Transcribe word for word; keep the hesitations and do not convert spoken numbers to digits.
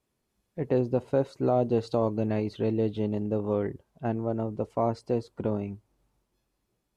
It is the fifth largest organized religion in the world and one of the fastest growing.